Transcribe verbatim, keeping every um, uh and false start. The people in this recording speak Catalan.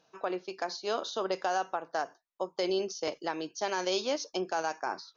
qualificació sobre cada apartat, obtenint-se la mitjana d'elles en cada cas.